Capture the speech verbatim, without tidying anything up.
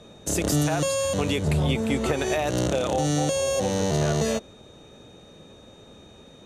Six tabs, and you, you, you can add uh, all, all, all the tabs.